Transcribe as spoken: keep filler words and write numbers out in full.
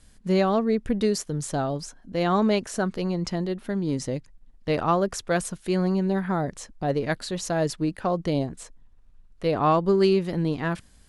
They all reproduce themselves, they all make something intended for music, they all express a feeling in their hearts by the exercise we call dance. They all believe in the after